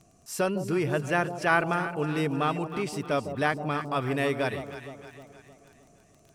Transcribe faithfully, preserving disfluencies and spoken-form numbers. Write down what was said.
सन् दुई हजार चारमा उनले मामुट्टीसित ब्ल्याकमा अभिनय गरे।